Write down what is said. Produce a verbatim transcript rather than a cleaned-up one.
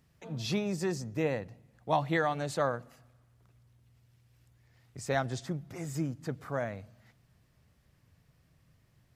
Jesus did while here on this earth. You say, I'm just too busy to pray.